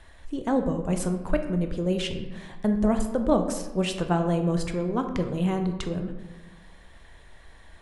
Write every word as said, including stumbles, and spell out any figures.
the elbow by some quick manipulation, and thrust the books, which the valet most reluctantly handed to him,